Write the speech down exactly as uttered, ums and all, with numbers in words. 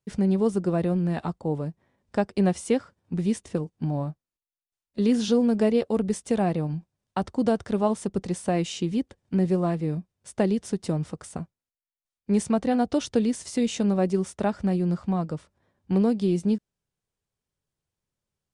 на него заговоренные оковы, как и на всех Бвистфилл Моа. Лис жил на горе Орбис Террариум, откуда открывался потрясающий вид на Вилавию, столицу Тёнфакса. Несмотря на то, что Лис все еще наводил страх на юных магов, многие из них